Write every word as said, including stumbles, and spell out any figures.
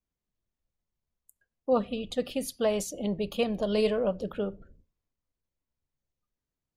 Ohi took his place and became the leader of the group.